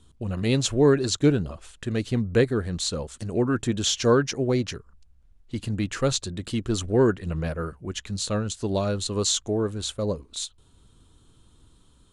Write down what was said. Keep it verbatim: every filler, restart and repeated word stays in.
when a man's word is good enough to make him beggar himself in order to discharge a wager, he can be trusted to keep his word in a matter which concerns the lives of a score of his fellows.